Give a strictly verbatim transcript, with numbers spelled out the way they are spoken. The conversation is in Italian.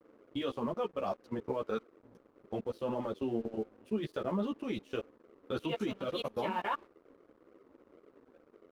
Io sono Gabrat, mi trovate con questo nome su, su Instagram e su Twitch, eh, su io Twitter, pardon.